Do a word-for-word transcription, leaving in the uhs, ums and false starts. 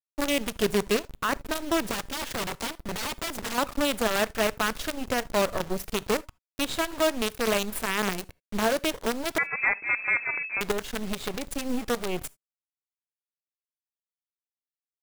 পুরের দিকে যেতে আট নম্বর জাতীয় সড়কে বাইপাস ভাগ হয়ে যাওয়ার প্রায় পাঁচশো মিটার পর অবস্থিত কিষানগড় নেফ্রোলাইন সায়ানাইট ভারতের অন্যতম নিদর্শন হিসেবে চিহ্নিত হয়েছে।